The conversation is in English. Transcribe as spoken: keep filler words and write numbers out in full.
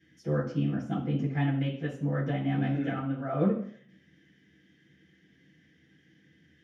store team or something to kind of make this more dynamic Mhm. down the road.